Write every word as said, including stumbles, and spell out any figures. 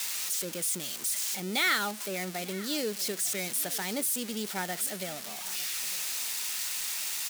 biggest names. And now they are inviting you to experience the finest C B D products available.